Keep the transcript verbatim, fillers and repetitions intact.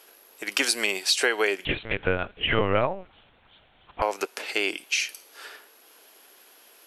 it gives me straight away. It gives me the U R L of the page.